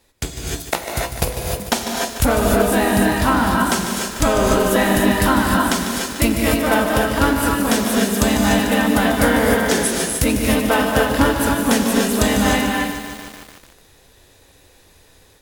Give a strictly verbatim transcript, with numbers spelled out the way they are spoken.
Pros and cons, pros and cons. Thinking about the consequences when I feel my urges. Thinking about the consequences when I